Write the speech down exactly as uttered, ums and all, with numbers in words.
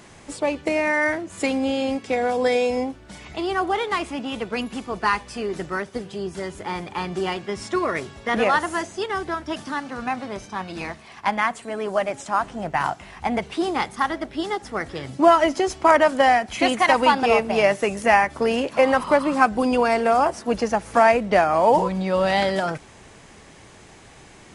Right there, singing, caroling. And you know, what a nice idea to bring people back to the birth of Jesus and, and the, the story that yes. a lot of us, you know, don't take time to remember this time of year. And that's really what it's talking about. And the peanuts, how did the peanuts work in? Well, it's just part of the treats that we give. Yes, exactly. And of course we have buñuelos, which is a fried dough. Buñuelos.